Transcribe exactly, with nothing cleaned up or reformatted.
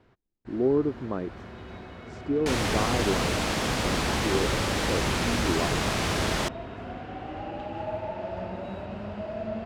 Lord of might, still in thy light, and spirit of true light.